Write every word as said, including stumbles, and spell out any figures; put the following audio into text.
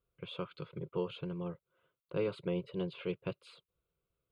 ar socht of mé buaite na mór, dá os maintenance faoi pets.